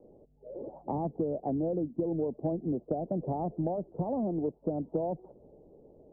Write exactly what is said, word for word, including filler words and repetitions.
After a nearly Gilmore point in the second half, Mark Callaghan was sent off